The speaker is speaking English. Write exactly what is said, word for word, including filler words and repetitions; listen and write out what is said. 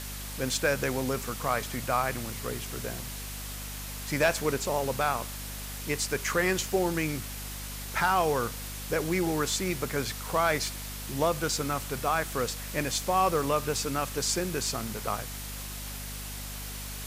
But instead, they will live for Christ, who died and was raised for them. See, that's what it's all about. It's the transforming power that we will receive because Christ loved us enough to die for us, and His Father loved us enough to send His Son to die.